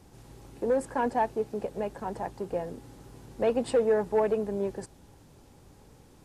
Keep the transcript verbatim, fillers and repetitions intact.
If you lose contact, you can get, make contact again, making sure you're avoiding the mucus.